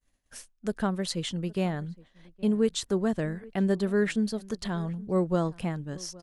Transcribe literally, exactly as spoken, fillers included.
The conversation began, in which the weather and the diversions of the town were well canvassed.